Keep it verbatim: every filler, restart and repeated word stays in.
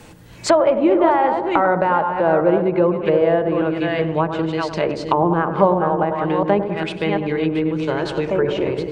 So if you guys are about uh, ready to go to bed, you know, if you've been watching this tape all night long, all afternoon, thank you for spending your evening with us. We appreciate it.